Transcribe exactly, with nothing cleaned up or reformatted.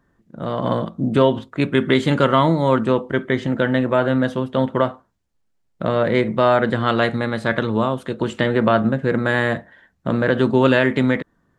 job की preparation कर रहा हूँ, और जॉब प्रिपरेशन करने के बाद में मैं सोचता हूँ थोड़ा अ, एक बार जहाँ लाइफ में मैं सेटल हुआ उसके कुछ टाइम के बाद में फिर मैं अ, मेरा जो गोल है अल्टीमेट